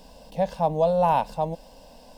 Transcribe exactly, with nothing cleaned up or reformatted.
แค่คำว่าหลากคำ